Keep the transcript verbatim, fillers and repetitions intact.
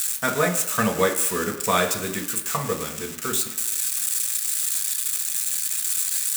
At length Colonel Whitefoord applied to the Duke of Cumberland in person.